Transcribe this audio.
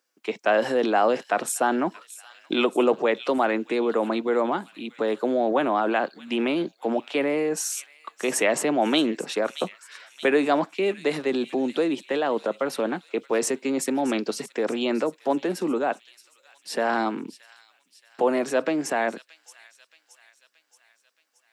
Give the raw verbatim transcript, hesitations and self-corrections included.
que está desde el lado de estar sano, lo, lo puede tomar entre broma y broma y puede como, bueno, habla, dime cómo quieres que sea ese momento, ¿cierto? Pero digamos que desde el punto de vista de la otra persona, que puede ser que en ese momento se esté riendo, ponte en su lugar. O sea, ponerse a pensar